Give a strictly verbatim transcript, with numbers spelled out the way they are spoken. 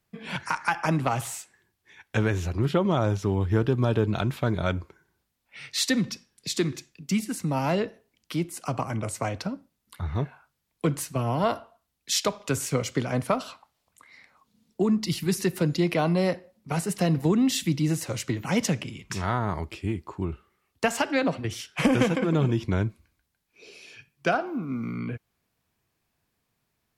An was? Aber das hatten wir schon mal so. Hör dir mal den Anfang an. Stimmt, stimmt. Dieses Mal geht's aber anders weiter. Aha. Und zwar stoppt das Hörspiel einfach. Und ich wüsste von dir gerne, was ist dein Wunsch, wie dieses Hörspiel weitergeht? Ah, okay, cool. Das hatten wir noch nicht. Das hatten wir noch nicht, nein. Dann